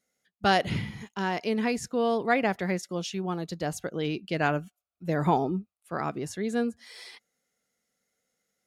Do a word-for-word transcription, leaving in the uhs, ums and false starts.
But uh, in high school, right after high school, she wanted to desperately get out of their home for obvious reasons.